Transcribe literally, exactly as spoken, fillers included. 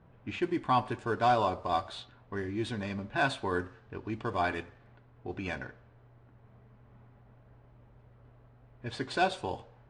You should be prompted for a dialog box where your username and password that we provided will be entered. If successful,